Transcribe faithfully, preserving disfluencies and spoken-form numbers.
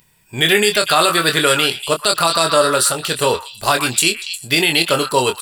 నిర్ణీత కాల వ్యవధిలోని కొత్త ఖాతాదారుల సంఖ్యతో భాగించి దీనిని కనుక్కోవచ్చు.